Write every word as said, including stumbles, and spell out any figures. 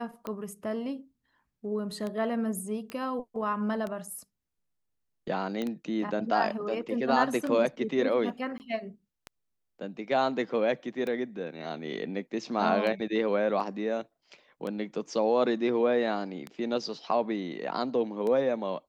في كوبري ستانلي، ومشغلة مزيكا وعمالة برسم. يعني انت ده يعني انت ع- بقى ده انت هوايتي ان كده انا عندك ارسم هوايات بس كتير يكون في قوي. مكان حلو. ده انت كده عندك هوايات كتيرة جدا، يعني انك تسمع اه. اغاني دي هواية لوحديها، وانك تتصوري دي هواية. يعني في ناس اصحابي عندهم هواية ما